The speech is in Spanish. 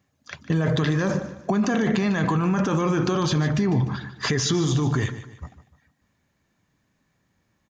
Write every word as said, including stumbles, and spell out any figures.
En la actualidad cuenta Requena con un matador de toros en activo, Jesús Duque.